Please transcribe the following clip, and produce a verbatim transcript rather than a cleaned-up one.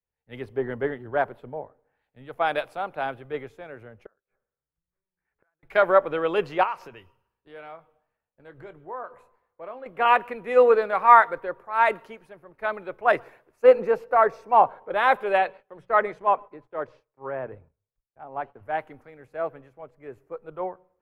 And it gets bigger and bigger, you wrap it some more. And you'll find out sometimes your biggest sinners are in church. Trying to cover up with their religiosity, you know, and their good works. What only God can deal with in their heart, but their pride keeps them from coming to the place. Sin just starts small. But after that, from starting small, it starts spreading. Kind of like the vacuum cleaner salesman just wants to get his foot in the door.